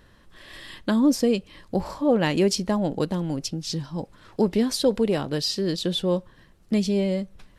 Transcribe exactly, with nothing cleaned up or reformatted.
然后所以我后来尤其当我我当母亲之后，我比较受不了的是就是说那些